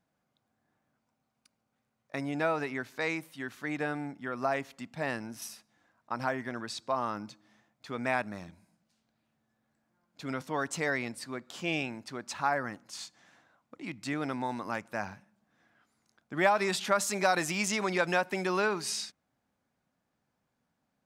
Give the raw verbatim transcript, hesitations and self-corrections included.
And you know that your faith, your freedom, your life depends on how you're going to respond to a madman, to an authoritarian, to a king, to a tyrant. What do you do in a moment like that? The reality is trusting God is easy when you have nothing to lose.